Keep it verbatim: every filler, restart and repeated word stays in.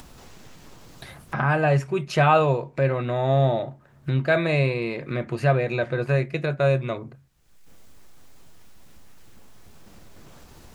Ah, la he escuchado, pero no, nunca me, me puse a verla, pero sé de qué trata Death Note.